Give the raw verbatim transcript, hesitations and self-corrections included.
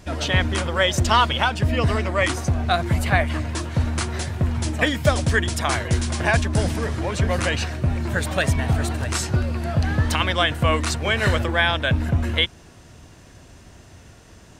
Champion of the race, Tommy, how'd you feel during the race? Uh, pretty tired. Hey, you felt pretty tired. How'd you pull through? What was your motivation? First place, man, first place. Tommy Lane, folks, winner with around an eight.